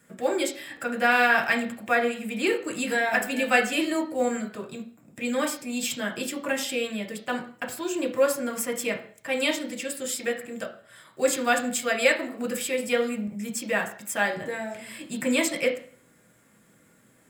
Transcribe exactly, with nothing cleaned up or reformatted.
Помнишь, когда они покупали ювелирку, их да. отвели в отдельную комнату, им приносят лично эти украшения, то есть там обслуживание просто на высоте. Конечно, ты чувствуешь себя каким-то очень важным человеком, как будто все сделали для тебя специально. Да. И, конечно, это